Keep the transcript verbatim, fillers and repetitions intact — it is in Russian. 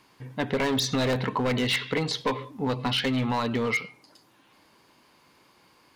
опираемся на ряд руководящих принципов в отношении молодежи.